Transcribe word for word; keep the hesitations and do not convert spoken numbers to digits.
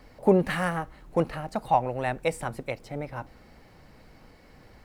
คุณทาคุณทาเจ้าของโรงแรม เอส สามสิบเอ็ด ใช่ไหมครับ